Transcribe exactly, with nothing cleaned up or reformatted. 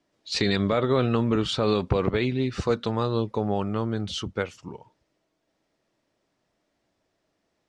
Sin embargo, el nombre usado por Bailey fue tomado como nomen superfluo.